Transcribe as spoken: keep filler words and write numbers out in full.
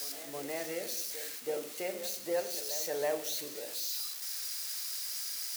monedes del temps dels selèucides.